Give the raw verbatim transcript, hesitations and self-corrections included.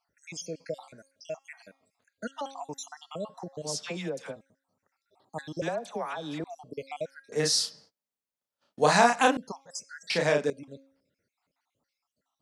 تلك إنا أوصيناكم وصية أن لا تعلموا بهذا الاسم وها أنتم شهادة دي.